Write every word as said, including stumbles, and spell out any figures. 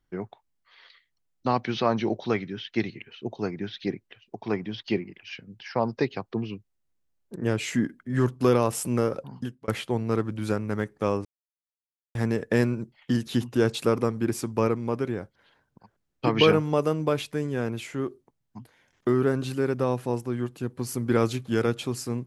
Yok. Ne yapıyoruz? Anca okula gidiyoruz, geri geliyoruz. Okula gidiyoruz, geri geliyoruz. Okula gidiyoruz, geri geliyoruz şu anda. Şu anda tek yaptığımız bu. Ya şu yurtları aslında Hı. ilk başta onlara bir düzenlemek lazım. Hani en ilk Hı. ihtiyaçlardan birisi barınmadır ya. Bir Tabii canım. barınmadan başlayın yani şu Hı. öğrencilere daha fazla yurt yapılsın, birazcık yer açılsın.